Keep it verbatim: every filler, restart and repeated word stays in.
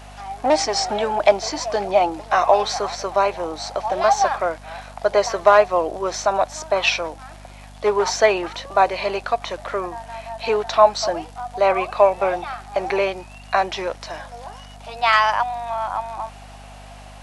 Missus Nhung and Sister Nhang are also survivors of the massacre, but their survival was somewhat special. They were saved by the helicopter crew, Hugh Thompson, Larry Colburn, and Glenn Andreotta.